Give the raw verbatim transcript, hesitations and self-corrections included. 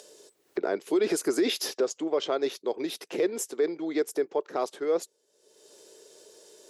Ein fröhliches Gesicht, das du wahrscheinlich noch nicht kennst, wenn du jetzt den Podcast hörst.